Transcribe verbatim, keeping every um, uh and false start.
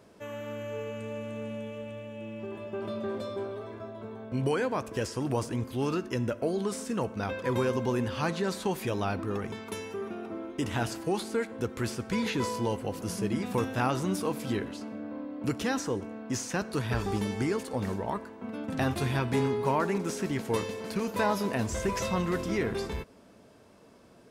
Boyabat Castle was included in the oldest synop map available in Hagia Sophia Library. It has fostered the precipitous slope of the city for thousands of years. The castle is said to have been built on a rock and to have been guarding the city for two thousand six hundred years.